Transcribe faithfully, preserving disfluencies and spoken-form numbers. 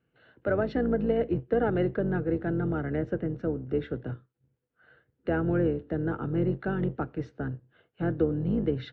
प्रवाशांमधल्या इतर अमेरिकन नागरिकांना मारण्याचा त्यांचा उद्देश होता. त्यामुळे त्यांना अमेरिका आणि पाकिस्तान ह्या दोन्ही देश